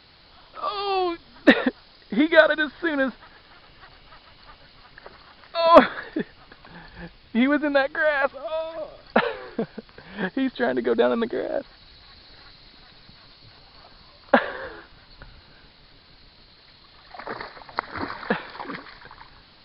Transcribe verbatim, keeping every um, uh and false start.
Oh, he got it as soon as... Oh, he was in that grass. Oh, he's trying to go down in the grass.